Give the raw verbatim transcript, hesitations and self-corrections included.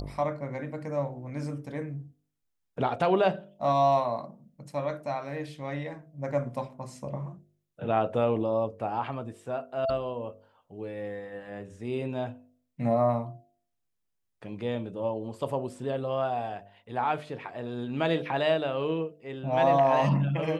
حركة غريبة كده ونزل ترند. العتاولة. اه اتفرجت عليه شوية، ده كان تحفة الصراحة. العتاولة آه، بتاع أحمد السقا و... وزينة. اه كان جامد اه، ومصطفى ابو السريع اللي هو العفش الح... المال الحلال اهو، المال الحلال اه اهو.